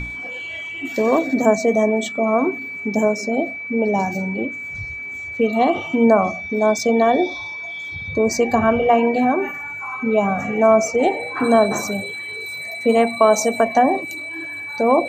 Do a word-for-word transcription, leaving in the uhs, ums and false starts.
तो ध से धनुष को हम ध से मिला देंगे। फिर है न, न से नल, तो इसे कहाँ मिलाएंगे हम, यहाँ, न से नल से। फिर है प से पतंग, तो